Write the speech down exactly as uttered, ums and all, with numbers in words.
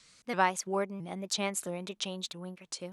The Vice Warden and the Chancellor interchanged a wink or two.